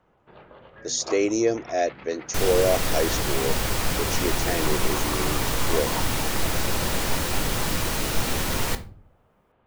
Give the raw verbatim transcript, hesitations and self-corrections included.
The stadium at Ventura High School, which he attended, is named Wilt.